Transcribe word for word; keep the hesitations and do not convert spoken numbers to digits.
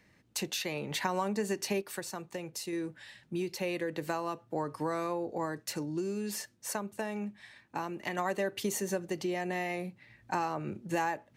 to change? How long does it take for something to mutate or develop or grow or to lose something? Um, and are there pieces of the D N A um, that